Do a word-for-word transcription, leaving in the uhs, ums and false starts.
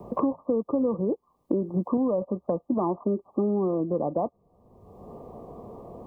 course colorée. Et du coup, cette fois-ci, bah, en fonction de la date,